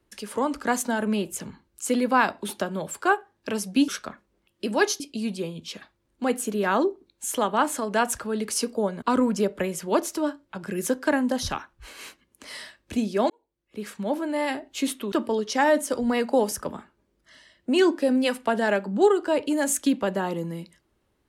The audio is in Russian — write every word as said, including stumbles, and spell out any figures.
фронт красноармейцам. Целевая установка — разбитушка. И вождь Юденича. Материал — слова солдатского лексикона. Орудие производства — огрызок карандаша. Прием — рифмованная частуха. Что получается у Маяковского. Милкая мне в подарок бурыка и носки подарены.